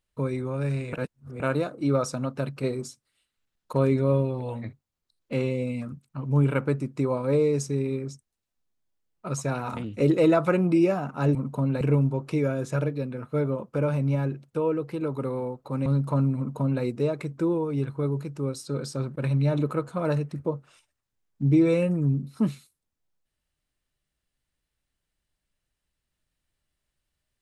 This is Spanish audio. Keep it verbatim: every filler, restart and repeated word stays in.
código de rayos agraria y vas a notar que es código eh, muy repetitivo a veces. O sea, Ey, él, él aprendía al- con el rumbo que iba desarrollando el juego, pero genial, todo lo que logró con, el- con, con la idea que tuvo y el juego que tuvo, esto está súper genial. Yo creo que ahora ese tipo vive en...